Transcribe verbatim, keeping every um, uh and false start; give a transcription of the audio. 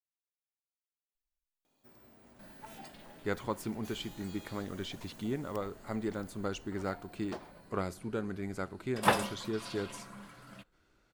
Ja, trotzdem unterschiedlich, den Weg kann man ja unterschiedlich gehen, aber haben dir dann zum Beispiel gesagt, okay, oder hast du dann mit denen gesagt, okay, du recherchierst jetzt